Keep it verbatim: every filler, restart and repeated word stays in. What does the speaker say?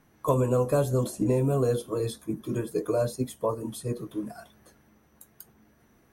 Com en el cas del cinema, les reescriptures de clàssics poden ser tot un art.